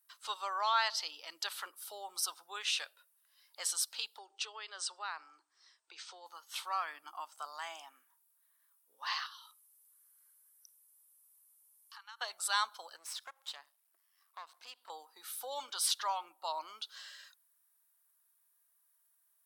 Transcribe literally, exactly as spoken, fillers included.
for variety and different forms of worship, as his people join as one before the throne of the Lamb. Wow. Another example in Scripture of people who formed a strong bond